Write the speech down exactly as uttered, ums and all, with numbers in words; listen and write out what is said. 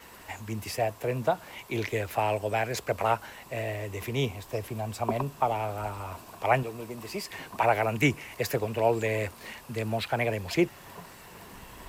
vint-i-set trenta, i el que fa el govern és preparar, eh, definir este finançament per a, per l'any dos mil vint-i-sis per a garantir este control de, de mosca negra i mosquit.